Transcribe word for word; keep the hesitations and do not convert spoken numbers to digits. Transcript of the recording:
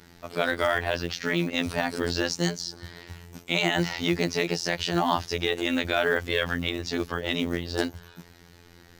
A gutter guard has extreme impact resistance, and you can take a section off to get in the gutter if you ever needed to for any reason.